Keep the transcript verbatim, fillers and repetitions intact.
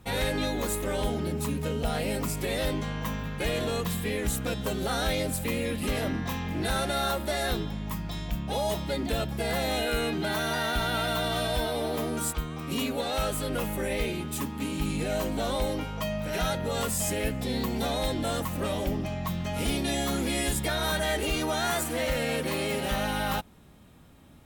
Daniel was thrown into the lion's den. They looked fierce, but the lions feared him. None of them opened up their mouths. He wasn't afraid to be alone. God was sitting on the throne. He knew his God and he was headed out.